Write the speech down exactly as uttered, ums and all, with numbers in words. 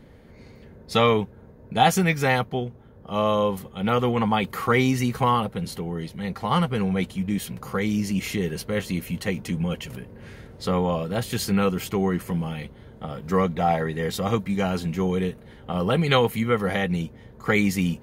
So that's an example of another one of my crazy Klonopin stories. Man, Klonopin will make you do some crazy shit, especially if you take too much of it. So uh, that's just another story from my uh, drug diary there. So I hope you guys enjoyed it. Uh, let me know if you've ever had any crazy